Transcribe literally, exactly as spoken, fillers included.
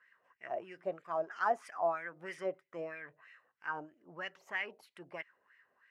uh, you can call us or visit their um, website to get